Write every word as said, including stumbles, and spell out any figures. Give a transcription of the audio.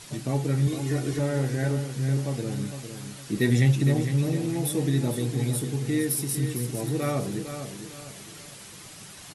e tal, pra mim já, já, já, era, já era padrão, né? E teve gente que não, não, não soube lidar bem com isso porque se sentiu enclausurado.